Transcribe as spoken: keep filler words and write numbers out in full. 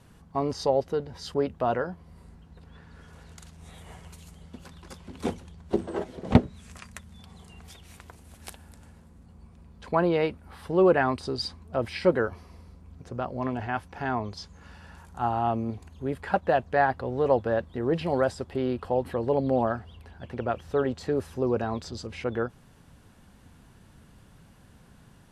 unsalted sweet butter. twenty-eight fluid ounces of sugar. It's about one and a half pounds. Um, we've cut that back a little bit. The original recipe called for a little more, I think about thirty-two fluid ounces of sugar.